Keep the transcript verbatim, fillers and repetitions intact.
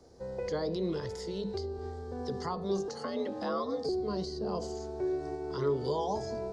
dragging my feet, the problem of trying to balance myself on a wall.